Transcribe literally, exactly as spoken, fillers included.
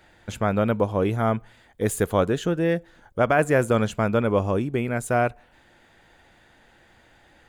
دانشمندان بهایی هم استفاده شده و بعضی از دانشمندان بهایی به این اثر